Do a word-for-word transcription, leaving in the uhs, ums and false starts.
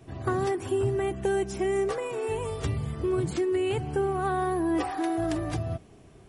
आधी मैं तुझ में, मुझ में तो आधा